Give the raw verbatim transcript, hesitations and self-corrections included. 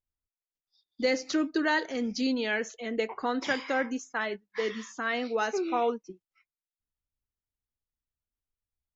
The structural engineers and the contractor decided the design was faulty.